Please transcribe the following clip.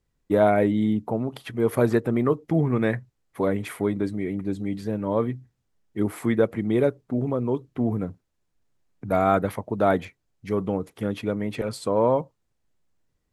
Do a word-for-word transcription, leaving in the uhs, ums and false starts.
E aí, como que, tipo, eu fazia também noturno, né? Foi, a gente foi em dois mil, em dois mil e dezenove, eu fui da primeira turma noturna da, da faculdade de odonto, que antigamente era só